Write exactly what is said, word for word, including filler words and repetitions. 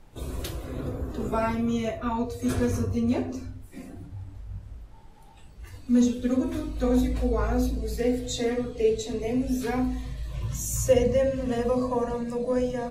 Това ми е аутфита за денят. Между другото, този коланс го взех вчера от Ейч енд Ем за седем лева, хора, много е яко.